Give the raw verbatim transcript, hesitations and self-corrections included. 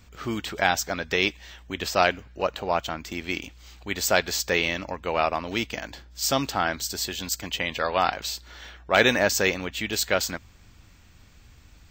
who to ask on a date. We decide what to watch on T V. We decide to stay in or go out on the weekend. Sometimes decisions can change our lives. Write an essay in which you discuss an